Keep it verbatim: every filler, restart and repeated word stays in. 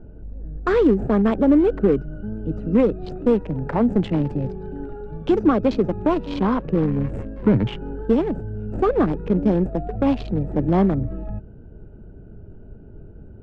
I use Sunlight Lemon Liquid. It's rich, thick and concentrated. Gives my dishes a fresh, sharp cleanness. Fresh? Yes. Sunlight contains the freshness of lemon.